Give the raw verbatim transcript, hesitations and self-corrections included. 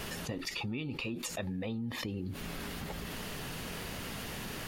Don't communicate a main theme.